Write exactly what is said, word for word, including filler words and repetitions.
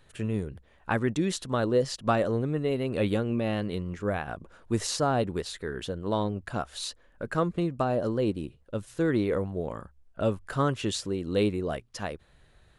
Afternoon, I reduced my list by eliminating a young man in drab, with side whiskers and long cuffs, accompanied by a lady of thirty or more, of consciously ladylike type.